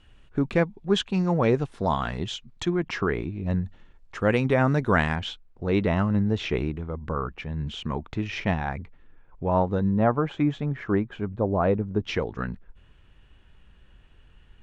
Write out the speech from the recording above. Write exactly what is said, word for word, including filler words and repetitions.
who kept whisking away the flies to a tree, and, treading down the grass, lay down in the shade of a birch and smoked his shag, while the never-ceasing shrieks of delight of the children